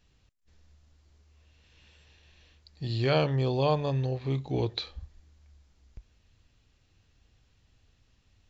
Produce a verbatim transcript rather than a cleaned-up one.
я милана новый год